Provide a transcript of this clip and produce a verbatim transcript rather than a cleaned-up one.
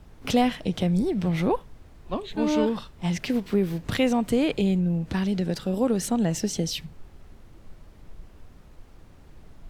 Claire et Camille, bonjour. Bonjour. Bonjour. Est-ce que vous pouvez vous présenter et nous parler de votre rôle au sein de l'association ?